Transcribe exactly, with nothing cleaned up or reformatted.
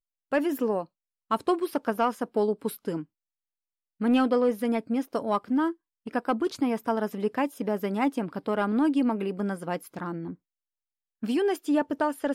Повезло. Автобус оказался полупустым. Мне удалось занять место у окна, и, как обычно, я стал развлекать себя занятием, которое многие могли бы назвать странным. В юности я пытался